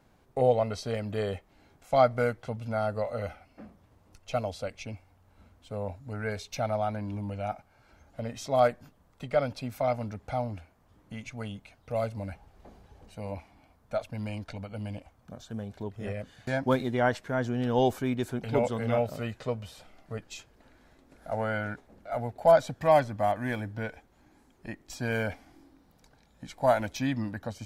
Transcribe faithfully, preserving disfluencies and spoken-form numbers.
all on the same day. Five Bird Clubs now got a channel section, so we race Channel and inland with that, and it's like they guarantee five hundred pounds each week prize money. So that's my main club at the minute. That's the main club, yeah. Yeah. yeah. Weren't you the ice prize winning in all three different clubs? In, all, on in that? all three clubs, which I were I were quite surprised about, really, but it uh, it's quite an achievement because